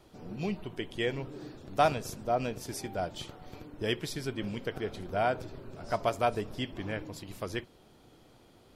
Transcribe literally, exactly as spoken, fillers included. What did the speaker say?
muito pequeno da necessidade. E aí precisa de muita criatividade, a capacidade da equipe, né, conseguir fazer.